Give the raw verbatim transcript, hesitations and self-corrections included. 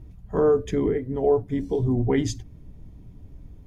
her to ignore people who waste